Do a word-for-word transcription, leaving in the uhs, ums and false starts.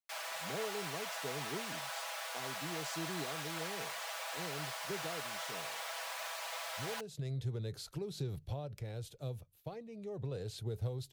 Marilyn Whitestone reads Idea City on the Air and The Garden Show. You're listening to an exclusive podcast of Finding Your Bliss with host